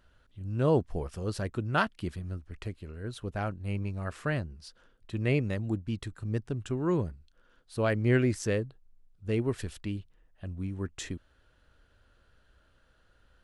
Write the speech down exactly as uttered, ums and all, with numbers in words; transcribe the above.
You know, Porthos, I could not give him the particulars without naming our friends. To name them would be to commit them to ruin. So I merely said they were fifty and we were two.